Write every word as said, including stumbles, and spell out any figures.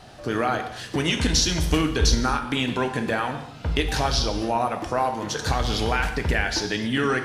Right. When you consume food that's not being broken down, it causes a lot of problems. It causes lactic acid and uric